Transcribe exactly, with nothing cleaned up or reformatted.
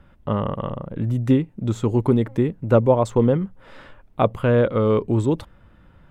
euh, l'idée de se reconnecter d'abord à soi-même, après euh, aux autres.